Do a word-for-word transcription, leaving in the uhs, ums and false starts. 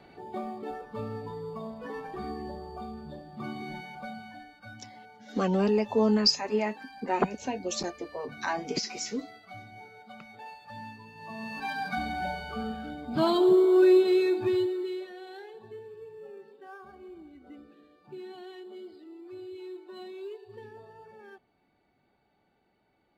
Manuel Lekuona sariak garratzak gozatuko aldizkizu?